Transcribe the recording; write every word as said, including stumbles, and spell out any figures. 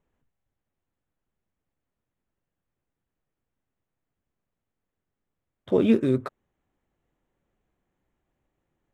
という